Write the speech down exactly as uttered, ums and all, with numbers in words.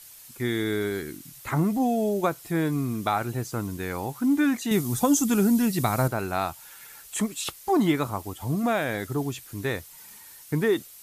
그 당부 같은 말을 했었는데요. 흔들지 선수들을 흔들지 말아달라. 십 분 이해가 가고 정말 그러고 싶은데 근데